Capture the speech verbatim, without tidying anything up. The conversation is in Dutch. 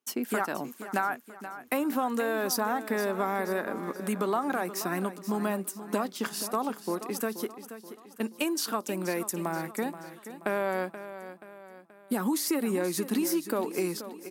Vertel. Ja, nou, een van de zaken waar, die belangrijk zijn op het moment dat je gestalkt wordt, is dat je een inschatting weet te maken. Uh, ja, hoe serieus het risico is.